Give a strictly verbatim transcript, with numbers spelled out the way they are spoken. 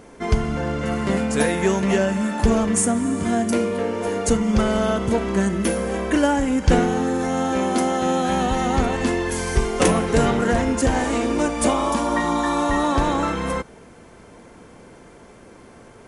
จะโยงใยความสัมพันธ์จนมาพบกันใกล้ตาต่อเติมแรงใจเมื่อท้อ